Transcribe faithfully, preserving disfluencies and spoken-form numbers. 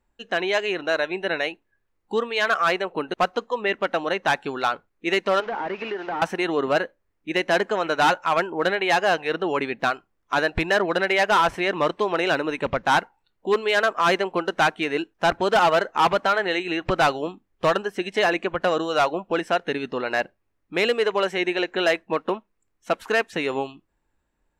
தனியாக இருந்த ரவீந்திரனை கூர்மையான ஆயுதம் கொண்டு பத்துக்கும் மேற்பட்ட முறை தாக்கியுள்ளான். இதைத் தொடர்ந்து அருகில் இருந்த ஆசிரியர் ஒருவர் இதை தடுக்க வந்ததால் அவன் உடனடியாக அங்கிருந்து ஓடிவிட்டான். அதன் பின்னர் உடனடியாக ஆசிரியர் மருத்துவமனையில் அனுமதிக்கப்பட்டார். கூர்மையான ஆயுதம் கொண்டு தாக்கியதில் தற்போது அவர் ஆபத்தான நிலையில் இருப்பதாகவும் தொடர்ந்து சிகிச்சை அளிக்கப்பட்டு வருவதாகவும் போலீசார் தெரிவித்துள்ளனர். மேலும் இதுபோல செய்திகளுக்கு லைக் மற்றும் சப்ஸ்கிரைப் செய்யவும்.